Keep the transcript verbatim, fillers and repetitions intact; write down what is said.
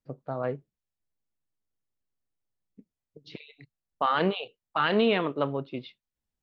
सकता भाई। जी। पानी। पानी है मतलब वो चीज।